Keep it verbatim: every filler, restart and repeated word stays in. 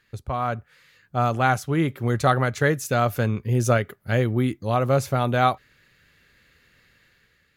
this pod uh, last week, and we were talking about trade stuff, and he's like, hey, we, a lot of us found out